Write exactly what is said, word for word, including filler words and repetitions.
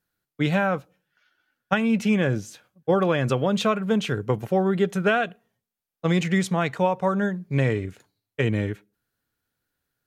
We have Tiny Tina's Borderlands, a one-shot adventure. But before we get to that, let me introduce my co-op partner, Nave. Hey, Nave.